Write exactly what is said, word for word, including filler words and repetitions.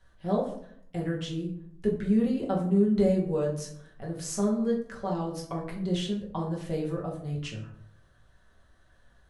Health, energy, the beauty of noonday woods and of sunlit clouds are conditioned on the favor of nature.